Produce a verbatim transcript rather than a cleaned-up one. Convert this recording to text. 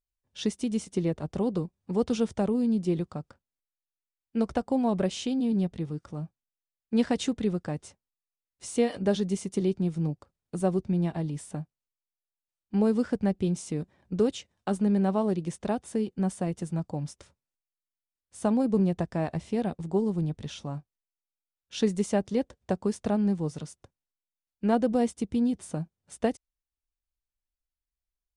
шестьдесят лет от роду, вот уже вторую неделю как. Но к такому обращению не привыкла. Не хочу привыкать. Все, даже десятилетний внук, зовут меня Алиса. Мой выход на пенсию дочь ознаменовала регистрацией на сайте знакомств. Самой бы мне такая афера в голову не пришла. шестьдесят лет – такой странный возраст. Надо бы остепениться, стать